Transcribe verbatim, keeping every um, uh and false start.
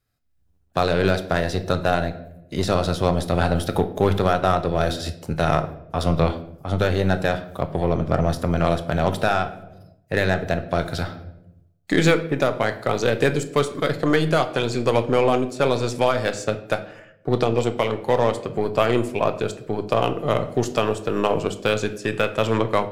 paljon ylöspäin ja sitten on tämä iso osa Suomesta on vähän tämmöistä kuihtuvaa ja taantuvaa, jossa sitten tämä asunto, asuntojen hinnat ja kauppavolyymit varmaan sitten on mennyt alaspäin. Onko tämä edelleen pitänyt paikkansa? Kyllä se pitää paikkaansa ja tietysti vois, ehkä me itse ajattelen sillä tavalla, että me ollaan nyt sellaisessa vaiheessa, että puhutaan tosi paljon koroista, puhutaan inflaatiosta, puhutaan kustannusten noususta ja sitten siitä, että asuntokauppa